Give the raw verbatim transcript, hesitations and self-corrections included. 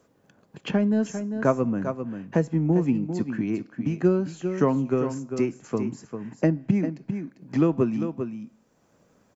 China's, China's government, government has been moving, has been moving to, create to create bigger, stronger, stronger state firms and build, and build globally, globally